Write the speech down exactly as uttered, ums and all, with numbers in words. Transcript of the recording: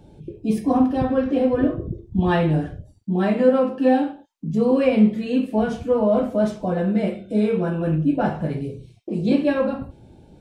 इसको हम क्या बोलते हैं बोलो, माइनर। माइनर ऑफ क्या, जो एंट्री फर्स्ट रो और फर्स्ट कॉलम में ए वन वन की बात करेंगे, तो ये क्या होगा,